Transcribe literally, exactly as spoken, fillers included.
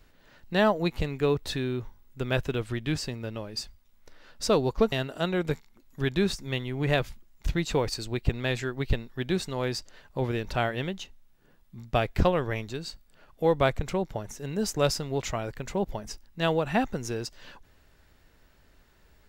Now we can go to the method of reducing the noise. So we'll click, and under the reduce menu we have three choices. We can measure, we can reduce noise over the entire image, by color ranges, or by control points. In this lesson we'll try the control points. Now what happens is